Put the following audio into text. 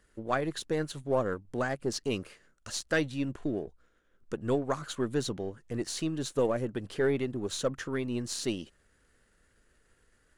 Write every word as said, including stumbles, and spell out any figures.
Wide expanse of water, black as ink, a Stygian pool, but no rocks were visible, and it seemed as though I had been carried into a subterranean sea.